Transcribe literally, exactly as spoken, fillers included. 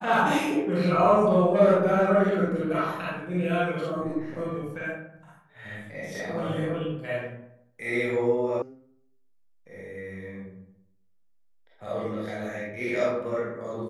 مش قصدي والله، ده راجل كنت بيضحك الدنيا يعني، ما شاء الله برضه فاهم. ماشي يا قول لي معلم. قول لي حاجة. ايه هو إيه هقول لك على حاجة، ايه اكبر عضو